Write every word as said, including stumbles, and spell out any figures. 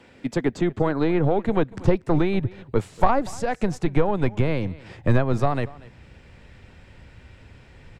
He took a two-point lead. Holcomb would take the lead with five seconds to go in the game, and that was on a